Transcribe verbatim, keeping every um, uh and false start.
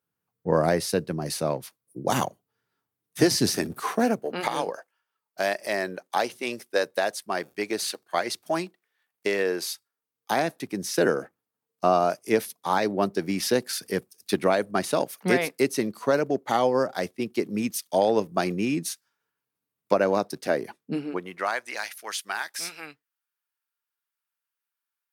where I said to myself, wow, this is incredible mm-hmm. power. Uh, and I think that that's my biggest surprise point is I have to consider uh, if I want the V six if to drive myself. Right. It's, it's incredible power. I think it meets all of my needs. But I will have to tell you, mm-hmm. when you drive the iForce Max, mm-hmm.